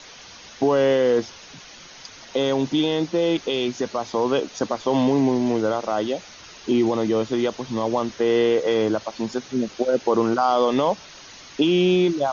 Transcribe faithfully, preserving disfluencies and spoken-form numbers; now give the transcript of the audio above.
Pues eh, un cliente eh, se pasó de, se pasó muy, muy, muy de la raya. Y bueno, yo ese día pues no aguanté, eh, la paciencia se me fue por un lado, ¿no? Y